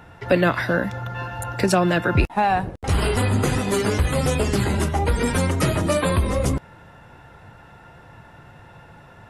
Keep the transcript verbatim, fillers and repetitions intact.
but not her, because I'll never be her.